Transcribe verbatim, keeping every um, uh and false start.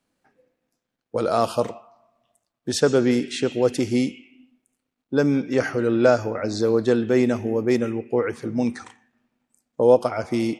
والآخر بسبب شقوته لم يحل الله عز وجل بينه وبين الوقوع في المنكر، فوقع في